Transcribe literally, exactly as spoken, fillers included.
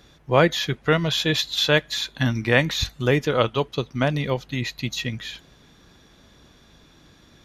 White supremacist sects and gangs later adopted many of these teachings.